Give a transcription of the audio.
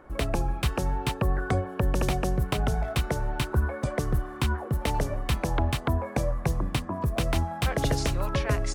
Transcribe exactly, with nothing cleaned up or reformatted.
Purchase your tracks